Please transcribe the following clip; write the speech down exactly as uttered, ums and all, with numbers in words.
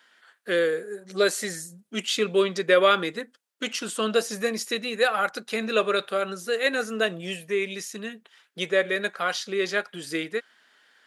la siz üç yıl boyunca devam edip üç yıl sonunda sizden istediği de artık kendi laboratuvarınızda en azından yüzde ellisinin giderlerini karşılayacak düzeyde